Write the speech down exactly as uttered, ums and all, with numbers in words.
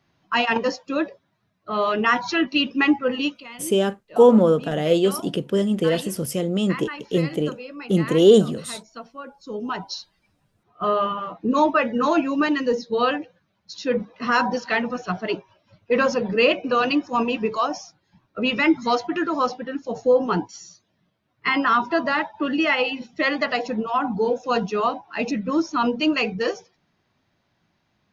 I understood uh, natural treatment only can sea cómodo uh, para ellos y que puedan integrarse nice, socialmente entre, entre ellos. Had suffered so much. Uh, no, but no human in this world should have this kind of a suffering. It was a great learning for me because we went hospital to hospital for four months. And after that, truly, I felt that I should not go for a job. I should do something like this.